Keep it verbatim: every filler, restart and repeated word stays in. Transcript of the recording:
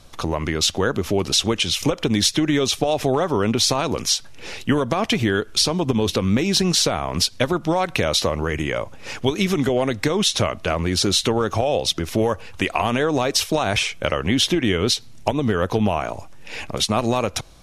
Columbia Square before the switch is flipped and these studios fall forever into silence. You're about to hear some of the most amazing sounds ever broadcast on radio. We'll even go on a ghost hunt down these historic halls before the on-air lights flash at our new studios on the Miracle Mile. Now, there's not a lot of time